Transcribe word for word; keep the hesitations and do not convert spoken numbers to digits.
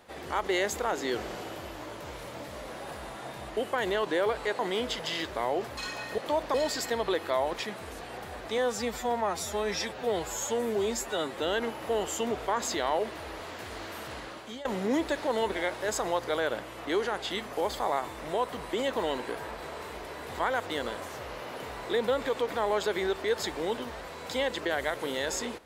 A B S traseiro. O painel dela é totalmente digital, total com sistema blackout. Tem as informações de consumo instantâneo, consumo parcial. E é muito econômica essa moto, galera. Eu já tive, posso falar, moto bem econômica. Vale a pena. Lembrando que eu estou aqui na loja da Avenida Pedro segundo. Quem é de B H conhece.